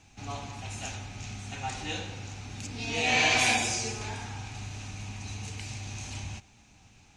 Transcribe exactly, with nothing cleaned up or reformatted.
Not accept. Am I clear? Yes.